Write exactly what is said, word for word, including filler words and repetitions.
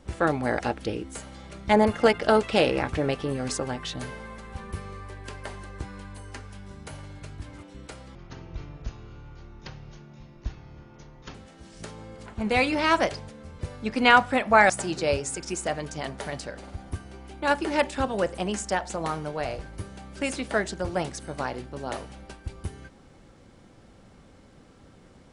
firmware updates, and then click OK after making your selection. And there you have it. You can now print wireless C J sixty-seven ten printer. Now, if you had trouble with any steps along the way, please refer to the links provided below.